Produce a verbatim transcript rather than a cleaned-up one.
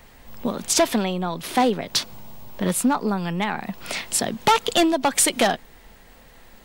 Well, it's definitely an old favourite, but it's not long or narrow, so back in the box it goes.